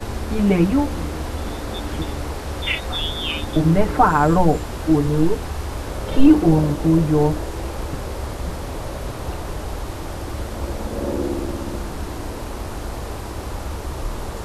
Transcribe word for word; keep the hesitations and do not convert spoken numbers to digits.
ilẹ̀ yóò kù mẹ́fà àárọ̀ òní kí oòrùn tó yọ.